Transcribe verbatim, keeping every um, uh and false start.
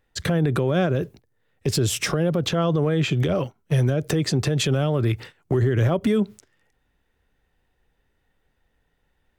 kind of go at it. It says, train up a child in the way he should go. And that takes intentionality. We're here to help you.